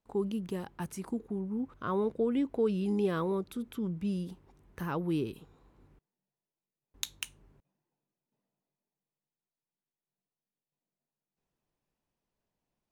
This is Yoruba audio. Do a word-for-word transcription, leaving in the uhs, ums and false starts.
koríko gíga àti kúkúrú. Àwọn koríko yìí ni àwọn tútù bíi tàwẹ̀.